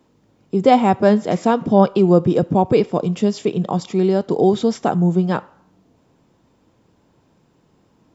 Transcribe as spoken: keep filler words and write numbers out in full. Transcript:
if that happens at some point it will be appropriate for interest rate in Australia to also start moving up